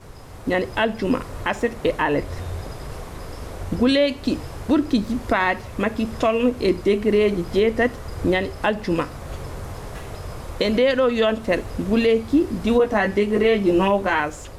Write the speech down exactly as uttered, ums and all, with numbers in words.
yani aljuma aset e alet guleki ɓurki jippaade maki tolno e degreji jeetati yani aljuma e ndeɗo yontere guleki diwata degreji nogas